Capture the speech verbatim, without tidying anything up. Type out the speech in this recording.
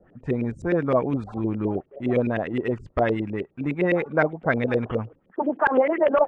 thengiselwa uZulu iyona i-expire like lakuphangeleni khona ukukhangelile lo